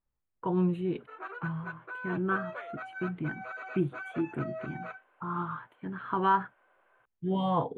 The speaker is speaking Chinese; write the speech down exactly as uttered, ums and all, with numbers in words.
工具啊，天呐，笔记本电，笔记本电啊，天呐，好吧，我